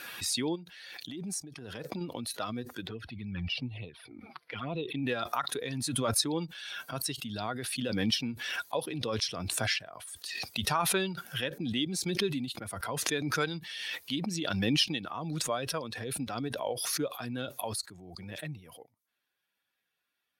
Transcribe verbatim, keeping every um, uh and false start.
Mission: Lebensmittel retten und damit bedürftigen Menschen helfen. Gerade in der aktuellen Situation hat sich die Lage vieler Menschen auch in Deutschland verschärft. Die Tafeln retten Lebensmittel, die nicht mehr verkauft werden können, geben sie an Menschen in Armut weiter und helfen damit auch für eine ausgewogene Ernährung.